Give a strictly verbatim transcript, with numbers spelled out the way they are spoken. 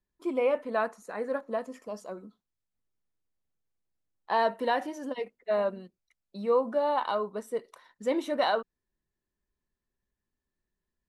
اللي هي بيلاتس، عايزه اروح بيلاتس كلاس قوي. uh, بيلاتس is like um, يوجا او بس زي مش يوجا قوي.